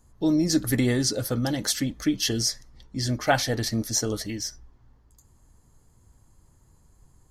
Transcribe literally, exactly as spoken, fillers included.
All music videos are for Manic Street Preachers using Crash editing facilities.